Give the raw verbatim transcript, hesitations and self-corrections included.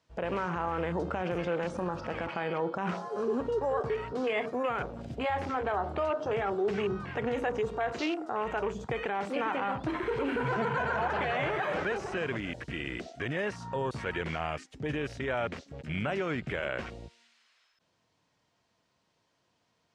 Premáhala, nech ukážem, že nie som až taká fajnovka. Nie, ja som vám dala to, čo ja ľúbim. Tak mne sa tiež páči, tá ružička je krásna a... Okay. Bez servítky. Dnes o sedemnásť päťdesiat na Jojke.